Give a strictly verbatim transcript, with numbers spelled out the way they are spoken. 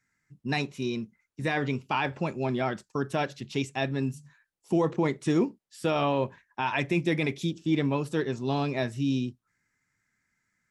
nineteen. He's averaging five point one yards per touch to Chase Edmonds' four point two. So uh, I think they're going to keep feeding Mostert as long as he